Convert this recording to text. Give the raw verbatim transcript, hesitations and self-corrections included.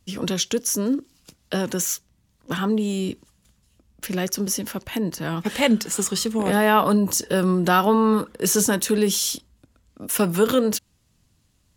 dich unterstützen, äh, das haben die vielleicht so ein bisschen verpennt. Ja. Verpennt ist das richtige Wort. Ja, ja, und ähm, darum ist es natürlich verwirrend,